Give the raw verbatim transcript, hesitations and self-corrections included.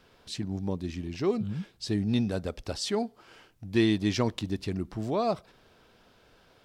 Si le mouvement des Gilets jaunes, mmh. c'est une inadaptation des, des gens qui détiennent le pouvoir.